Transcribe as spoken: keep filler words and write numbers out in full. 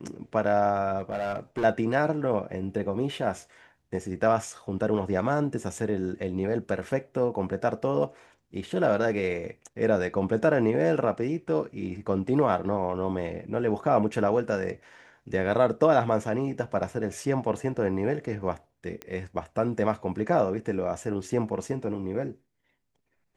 para, para platinarlo, entre comillas, necesitabas juntar unos diamantes, hacer el, el nivel perfecto, completar todo. Y yo la verdad que era de completar el nivel rapidito y continuar, no, no me, no le buscaba mucho la vuelta de, de agarrar todas las manzanitas para hacer el cien por ciento del nivel, que es, baste- es bastante más complicado, ¿viste? Lo de hacer un cien por ciento en un nivel.